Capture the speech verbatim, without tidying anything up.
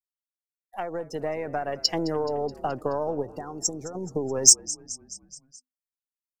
I read today about a ten-year-old uh, girl with Down syndrome who was